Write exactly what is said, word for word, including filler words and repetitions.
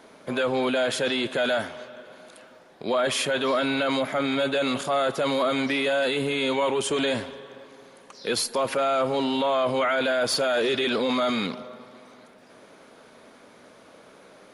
وحده لا شريك له، وأشهد أن محمدًا خاتم أنبيائه ورسله، اصطفاه الله على سائر الأمم،